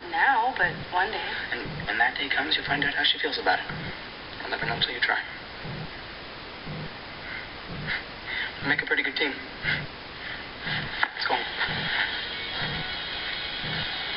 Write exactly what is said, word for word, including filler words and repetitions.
Now, but one day. And when that day comes, you'll find out how she feels about it. You'll never know until you try. We'll make a pretty good team. Let's go home.